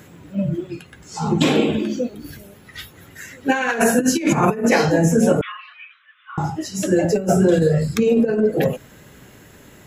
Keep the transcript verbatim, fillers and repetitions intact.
嗯，那持续法门讲的是什么？其实就是因跟果。